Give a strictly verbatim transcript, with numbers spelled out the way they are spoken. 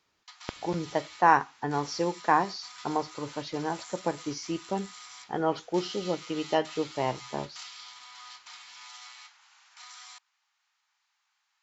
Contactar, en el seu cas, amb els professionals que participen en els cursos o activitats ofertes.